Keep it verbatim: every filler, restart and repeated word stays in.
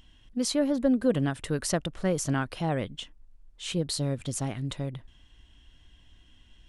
"Monsieur has been good enough to accept a place in our carriage," she observed as I entered.